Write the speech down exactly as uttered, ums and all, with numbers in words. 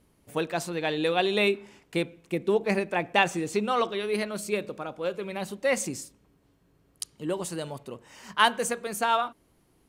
Fue el caso de Galileo Galilei, que, que tuvo que retractarse y decir, no, lo que yo dije no es cierto, para poder terminar su tesis. Y luego se demostró. Antes se pensaba